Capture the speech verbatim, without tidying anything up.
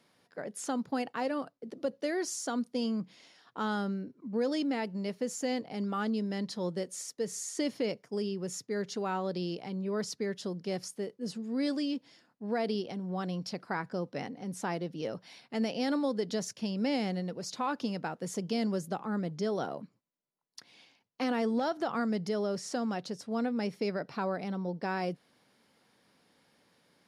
or at some point. I don't, but there's something um, really magnificent and monumental that's specifically with spirituality and your spiritual gifts that is really ready and wanting to crack open inside of you. And the animal that just came in and it was talking about this again was the armadillo. And I love the armadillo so much. It's one of my favorite power animal guides.